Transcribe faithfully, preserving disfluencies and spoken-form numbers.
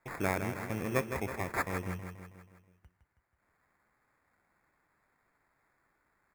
Aufladen von Elektrofahrzeugen.